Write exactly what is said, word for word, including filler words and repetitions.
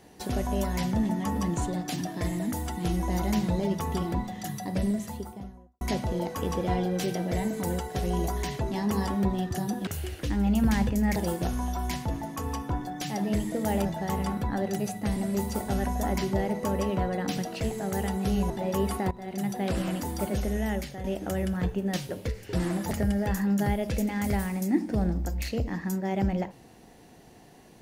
ഇഷ്ടപ്പെട്ടയാളെന്ന് നിങ്ങൾ മനസ്സിലാക്കണം. കാരണം നയൻതാര നല്ല വ്യക്തിയാണ്, അതൊന്നും സഹിക്കാൻ പറ്റില്ല. എതിരാളിയോട് ഇടപെടാൻ അവൾക്കറിയില്ല. ഞാൻ മാറി നിന്നേക്കാം, അങ്ങനെ മാറ്റി നടറിയുക. അതെനിക്ക് വളരെ കാരണം അവരുടെ സ്ഥാനം വെച്ച് അവർക്ക് അധികാരത്തോടെ ഇടപെടാം. പക്ഷേ അവർ അങ്ങനെയല്ല, വളരെ സാധാരണക്കാരിയാണ്. ഇത്തരത്തിലുള്ള ആൾക്കാരെ അവൾ മാറ്റി നിർത്തും. ഞാൻ കത്തുന്നത് അഹങ്കാരത്തിനാലാണെന്ന് തോന്നും, പക്ഷേ അഹങ്കാരമല്ല.